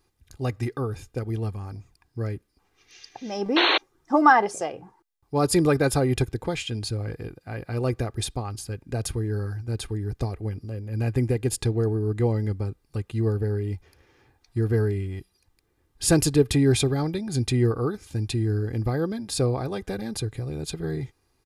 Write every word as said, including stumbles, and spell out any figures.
like the earth that we live on, right? Maybe. Who am I to say? Well, it seems like that's how you took the question, so I I, I like that response. That that's where your that's where your thought went, and, and I think that gets to where we were going about, like, you are very you're very sensitive to your surroundings and to your earth and to your environment. So I like that answer, Kelly. That's a very